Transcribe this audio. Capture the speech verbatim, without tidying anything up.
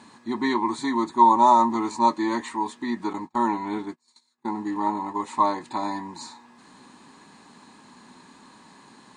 you'll be able to see what's going on, but it's not the actual speed that I'm turning it. It's going to be running about five times